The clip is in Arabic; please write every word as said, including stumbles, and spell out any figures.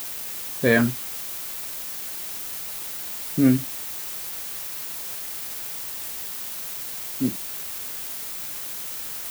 فاهم. مم.